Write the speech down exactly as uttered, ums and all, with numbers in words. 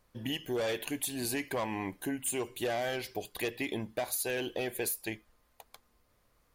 B peut être utilisé comme culture-piège pour traiter une parcelle infestée.